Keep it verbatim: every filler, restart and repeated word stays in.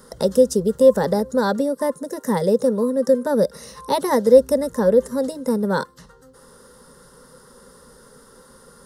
ඇගේ ජීවිතයේ වඩාත්ම අභියෝගාත්මක කාලයට මුහුණ දුන් බව ඇයට ආදරය කරන කවුරුත් හොඳින් දන්නවා.